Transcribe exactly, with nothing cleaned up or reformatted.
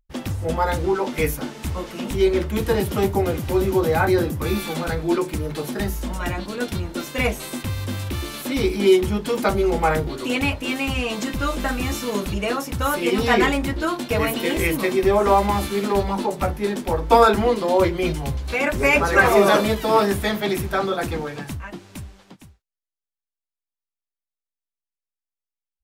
Omar Angulo esa. Okay. Y en el Twitter estoy con el código de área del país, Omar Angulo quinientos tres. Omar Angulo quinientos tres. Sí, y en YouTube también Omar Angulo. Tiene, tiene en YouTube también sus videos y todo, sí, tiene un canal en YouTube, qué buenísimo. Este, este video lo vamos a subir, lo vamos a compartir por todo el mundo hoy mismo. Perfecto. Para que también todos estén felicitando la que buena.